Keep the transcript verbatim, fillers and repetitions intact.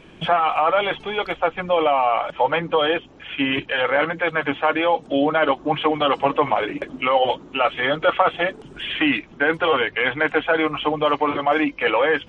O sea, ahora el estudio que está haciendo la Fomento es si eh, realmente es necesario un, aer- un segundo aeropuerto en Madrid. Luego, la siguiente fase, si dentro de que es necesario un segundo aeropuerto en Madrid, que lo es,